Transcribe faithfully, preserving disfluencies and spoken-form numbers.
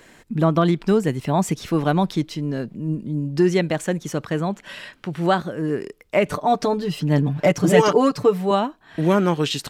Dans, dans l'hypnose, la différence, c'est qu'il faut vraiment qu'il y ait une, une deuxième personne qui soit présente pour pouvoir euh, être entendue finalement, être ou cette un, autre voix. Ou un enregistrement